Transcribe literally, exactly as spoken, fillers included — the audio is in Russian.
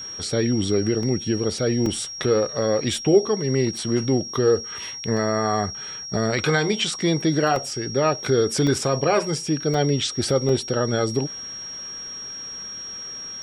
Союза вернуть Евросоюз к э, истокам, имеется в виду к э, экономической интеграции, да, к целесообразности экономической, с одной стороны, а с другой